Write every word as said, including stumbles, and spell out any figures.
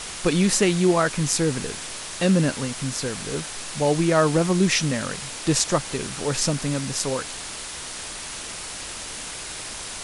But you say you are conservative, eminently conservative, while we are revolutionary, destructive, or something of the sort.